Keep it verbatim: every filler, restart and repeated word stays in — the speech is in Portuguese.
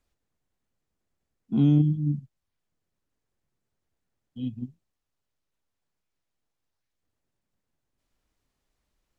Hum, uhum.